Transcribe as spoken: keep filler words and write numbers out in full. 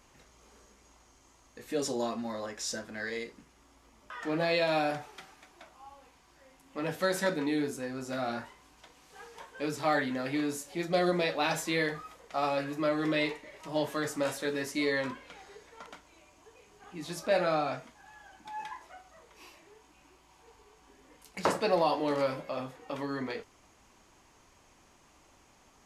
It feels a lot more like seven or eight. When I uh, when I first heard the news, it was uh, it was hard. You know, he was he was my roommate last year. Uh, he was my roommate the whole first semester this year, and he's just been uh, he's just been a lot more of a of, of a roommate.